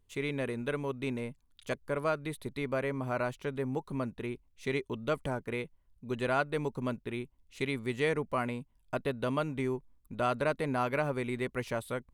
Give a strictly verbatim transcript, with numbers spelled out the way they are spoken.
ਸ਼੍ਰੀ ਨਰਿੰਦਰ ਮੋਦੀ ਨੇ ਚੱਕਰਵਾਤ ਦੀ ਸਥਿਤੀ ਬਾਰੇ ਮਹਾਰਾਸ਼ਟਰ ਦੇ ਮੁੱਖ ਮੰਤਰੀ ਸ਼੍ਰੀ ਊਧਵ ਠਾਕਰੇ, ਗੁਜਰਾਤ ਦੇ ਮੁੱਖ ਮੰਤਰੀ ਸ਼੍ਰੀ ਵਿਜੈ ਰੂਪਾਣੀ ਅਤੇ ਦਮਨ ਦਿਊ, ਦਾਦਰਾ ਤੇ ਨਾਗਰ ਹਵੇਲੀ ਦੇ ਪ੍ਰਸ਼ਾਸਕ